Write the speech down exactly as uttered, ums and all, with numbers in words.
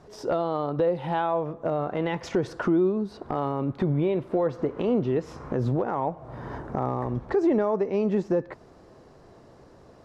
Uh, they have uh, an extra screws um, to reinforce the hinges as well, because um, you know the hinges that